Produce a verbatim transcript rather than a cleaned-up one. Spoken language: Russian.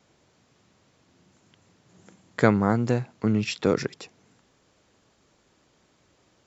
команда уничтожить